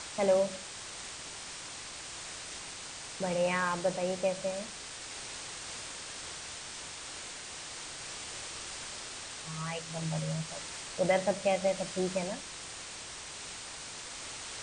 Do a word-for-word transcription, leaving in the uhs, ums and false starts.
Hello. बढ़िया, आप बताइए कैसे हैं। हाँ एकदम बढ़िया सब। उधर सब कैसे हैं? सब ठीक है ना?